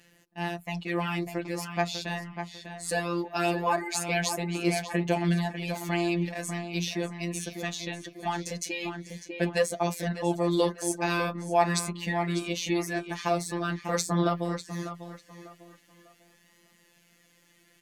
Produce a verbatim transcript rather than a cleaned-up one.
Uh, thank you, Ryan, for this question. So, uh, water scarcity is predominantly framed as an issue of insufficient quantity, but this often overlooks um, water security issues at the household and personal level.